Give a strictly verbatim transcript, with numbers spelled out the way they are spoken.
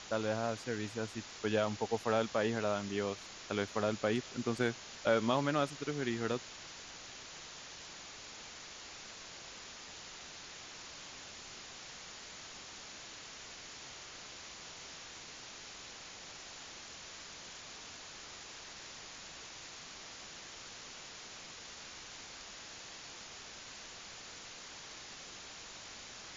tal vez a servicios así, tipo ya un poco fuera del país, ¿verdad? Envíos tal vez fuera del país. Entonces, eh, más o menos a eso te referís, ¿verdad?